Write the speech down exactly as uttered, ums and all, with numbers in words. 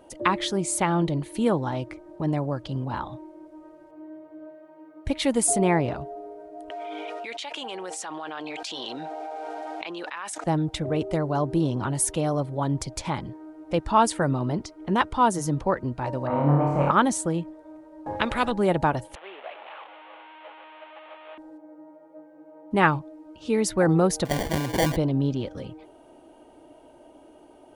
actually sound and feel like when they're working well. Picture this scenario. You're checking in with someone on your team, and you ask them to rate their well-being on a scale of one to ten. They pause for a moment, and that pause is important, by the way. And they say, honestly, I'm probably at about a three right now. Now, here's where most of them jump in immediately.